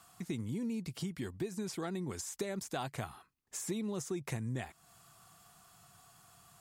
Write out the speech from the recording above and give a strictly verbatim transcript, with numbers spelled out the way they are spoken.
Everything you need to keep your business running with Stamps dot com. Seamlessly connect.